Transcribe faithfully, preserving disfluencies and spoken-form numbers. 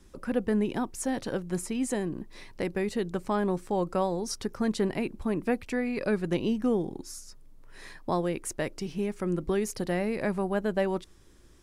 could have been the upset of the season. They booted the final four goals to clinch an eight-point victory over the Eagles. While we expect to hear from the Blues today over whether they will